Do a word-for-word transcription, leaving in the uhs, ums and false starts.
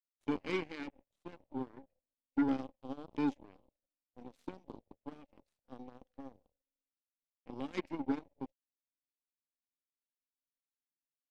So Ahab sent word throughout all Israel and assembled the prophets on Mount Carmel. Elijah went